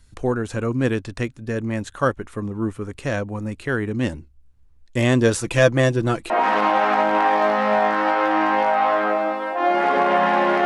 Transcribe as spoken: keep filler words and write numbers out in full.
Porters had omitted to take the dead man's carpet from the roof of the cab when they carried him in. And as the cabman did not